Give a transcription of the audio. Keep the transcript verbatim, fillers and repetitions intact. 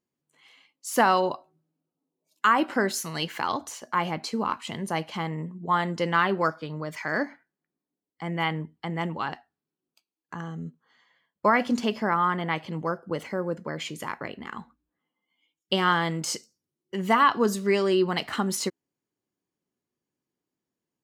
So I personally felt I had two options. I can, one, deny working with her, and then and then what? Um, or I can take her on and I can work with her with where she's at right now. And that was really, when it comes to